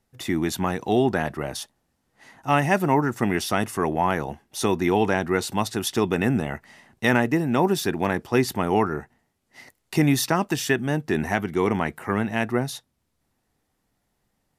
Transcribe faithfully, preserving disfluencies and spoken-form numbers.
to is my old address. I haven't ordered from your site for a while, so the old address must have still been in there, and I didn't notice it when I placed my order. Can you stop the shipment and have it go to my current address?